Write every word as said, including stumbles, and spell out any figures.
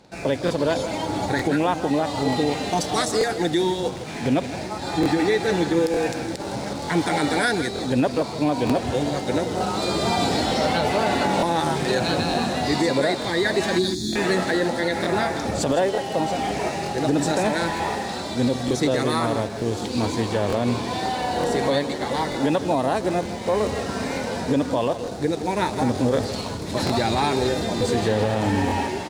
Proyek itu sebenarnya kunglah kunglah untuk pos-pos ya menuju genep, menujunya itu menuju antang-antangan gitu. Genep lah, kunglah genep. Oh, genep. Wah, ya. Jadi sebenarnya payah di sadi aya nu kangen ternak. Sebenarnya itu tongsa. Genep setengah. Genep juta lima ratus masih jalan. Masih banyak dikalak. Genep ngora, genep kolot. Genep kolot, genep ngora. Genep ngora. Masih jalan ya. Masih jalan.